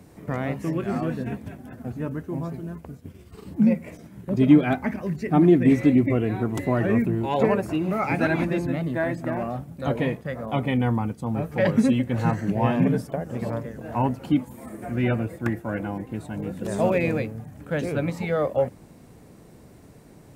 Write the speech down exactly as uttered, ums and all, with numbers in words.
Try. So what do you do then? Does he have ritual monster now? Nick. Did you? I got legit. How many of these did you put in here before I go through? All I want to see. Bro, is that everything that you guys got? No, okay. Okay, never mind. It's only okay. four, so you can have one. I'm gonna start. I'll keep the other three for right now in case I need to. Oh wait, wait, wait, Chris. Dude. Let me see your.